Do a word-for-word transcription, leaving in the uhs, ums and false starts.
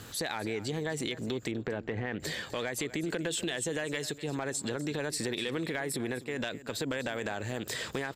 से आगे। जी हाँ गाइस, एक दो तीन पे रहते हैं। और गाइस ये तीन कंटेस्टेंट ऐसे जाएंगे गाइस जो कि हमारे झलक दिखाएगा सीजन इलेवन के गाइस विनर के सबसे बड़े दावेदार हैं। और यहाँ